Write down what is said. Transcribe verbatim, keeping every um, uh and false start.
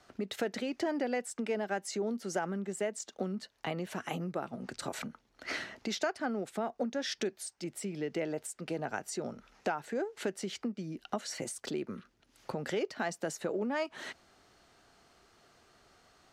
mit Vertretern der letzten Generation zusammengesetzt und eine Vereinbarung getroffen. Die Stadt Hannover unterstützt die Ziele der letzten Generation. Dafür verzichten die aufs Festkleben. Konkret heißt das für Onay: